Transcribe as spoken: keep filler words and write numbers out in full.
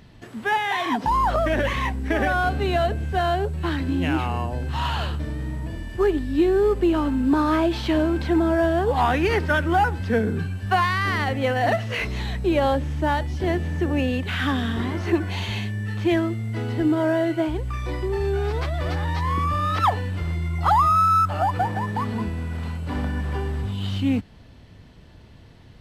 Ben! Oh, Robbie, you're so funny. No. Would you be on my show tomorrow? Oh, yes, I'd love to. Fabulous. You're such a sweetheart. Till tomorrow, then. Oh! Shit.